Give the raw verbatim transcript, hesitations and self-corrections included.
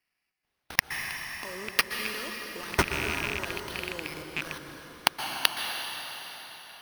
Olutindo lwa musozi wayitayo omugga.